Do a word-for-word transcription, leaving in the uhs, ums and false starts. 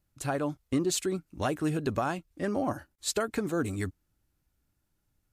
title, industry, likelihood to buy, and more. Start converting your